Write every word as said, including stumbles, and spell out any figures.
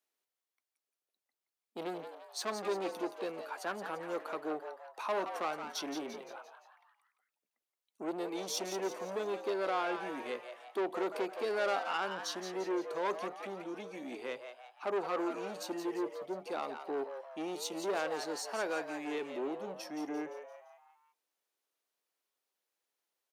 이는 성경에 기록된 가장 강력하고 파워풀한 진리입니다. 우리는 이 진리를 분명히 깨달아 알기 위해, 또 그렇게 깨달아 안 진리를 더 깊이 누리기 위해 하루하루 이 진리를 부둥켜 안고 이 진리 안에서 살아가기 위해 모든 주의를